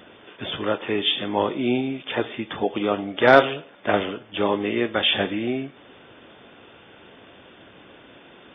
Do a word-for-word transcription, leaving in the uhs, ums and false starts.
به صورت اجتماعی کسی طغیانگر در جامعه بشری